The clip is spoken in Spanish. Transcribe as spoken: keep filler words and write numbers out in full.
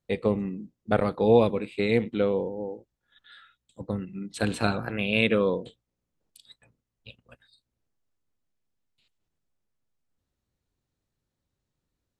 eh, con barbacoa, por ejemplo, o, o con salsa de habanero. Bien, bueno.